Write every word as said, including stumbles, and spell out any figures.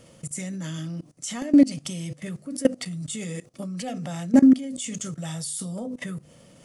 Zenang, Chamerike, Peukunza Tunju, Pomramba, Namge Chudrubla, So,